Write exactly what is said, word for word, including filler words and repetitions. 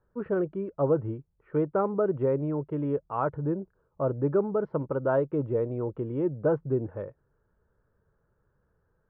पर्युषण की अवधि श्वेतांबर जैनियों के लिए आठ दिन और दिगंबर संप्रदाय के जैनियों के लिए दस दिन है।